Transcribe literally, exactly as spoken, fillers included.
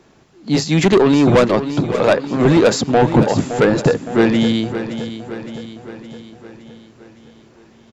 it's usually only one or two, like really a small group of friends that really